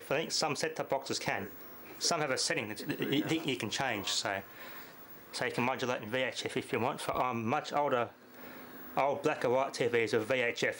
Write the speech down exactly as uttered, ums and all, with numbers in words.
I think some set-top boxes can. Some have a setting that you, you can change, so so you can modulate in V H F if you want. For um, much older, old black and white T Vs with V H F,